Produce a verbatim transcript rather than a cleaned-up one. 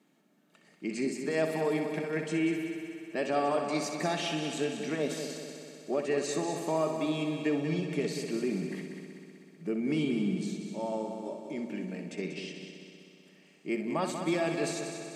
It is therefore imperative that our discussions address what has so far been the weakest link, the means of implementation. It must be understood